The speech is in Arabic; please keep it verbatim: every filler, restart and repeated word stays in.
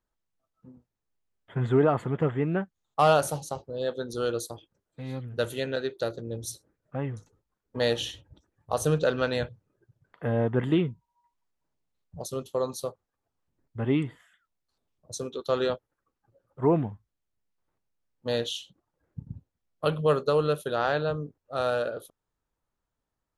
فنزويلا عاصمتها فيينا. اه لا صح صح، هي فنزويلا صح. ايه يا ابني. ده فيينا دي بتاعت النمسا. ايوه. ماشي. عاصمة ألمانيا. آه برلين. عاصمة فرنسا. باريس. عاصمة إيطاليا. روما. ماشي. أكبر دولة في العالم آه